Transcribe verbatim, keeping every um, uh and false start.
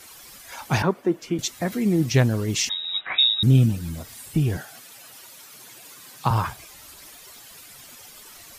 I hope they teach every new generation the meaning of fear. I